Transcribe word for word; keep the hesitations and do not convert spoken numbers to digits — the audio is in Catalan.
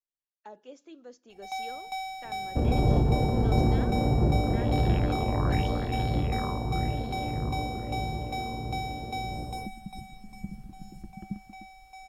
Aquesta investigació, tanmateix, no està unànimement acceptada.